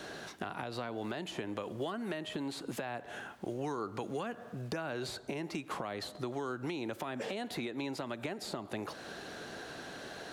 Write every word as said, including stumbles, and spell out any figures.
uh, as I will mention, but one mentions that word. But what does Antichrist, the word, mean? If I'm anti, it means I'm against something.